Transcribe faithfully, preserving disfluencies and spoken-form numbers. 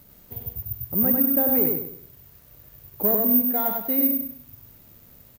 Ama juta be. Kopi kasih